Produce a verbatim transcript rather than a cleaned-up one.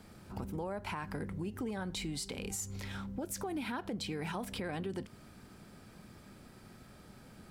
With Laura Packard, weekly on Tuesdays. What's going to happen to your health care under the